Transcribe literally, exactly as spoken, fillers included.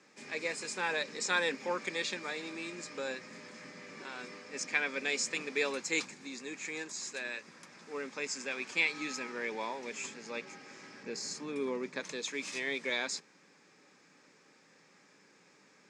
I guess it's not a, it's not in poor condition by any means, but uh, it's kind of a nice thing to be able to take these nutrients that were in places that we can't use them very well, which is like this slough where we cut this Reed Canary grass.